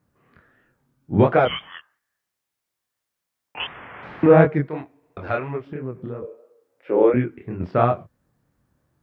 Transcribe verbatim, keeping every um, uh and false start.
ఒక कि तुम धर्म से मतलब चोरी हिंसा